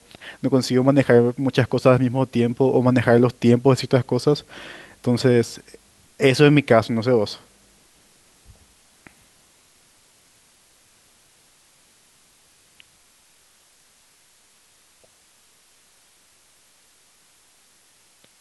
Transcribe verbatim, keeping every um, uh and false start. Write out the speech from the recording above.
No consigo manejar muchas cosas al mismo tiempo o manejar los tiempos de ciertas cosas. Entonces, eso es mi caso, no sé vos.